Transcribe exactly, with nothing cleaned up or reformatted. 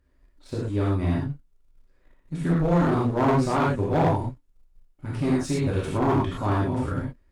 said the young man. "If you're born on the wrong side of the wall, I can't see that it's wrong to climb over it.